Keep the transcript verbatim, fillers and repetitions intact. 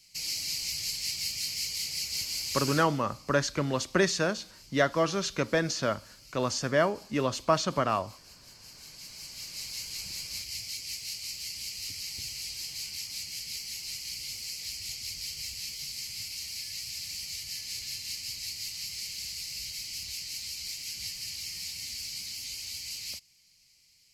Perdoneu-me, però és que amb les presses hi ha coses que pensa que les sabeu i les passa per alt.